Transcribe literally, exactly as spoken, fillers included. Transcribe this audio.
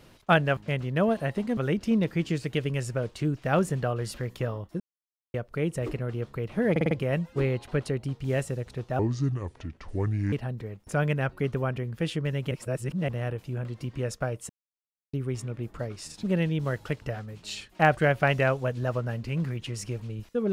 Enough. And you know what? I think level eighteen, the creatures are giving us about two thousand dollars per kill. Upgrades, I can already upgrade her again, which puts our D P S at extra thousand up to twenty-eight hundred. So I'm going to upgrade the Wandering Fisherman again, because that's going to add a few hundred D P S by itself. Reasonably priced. I'm going to need more click damage after I find out what level nineteen creatures give me. So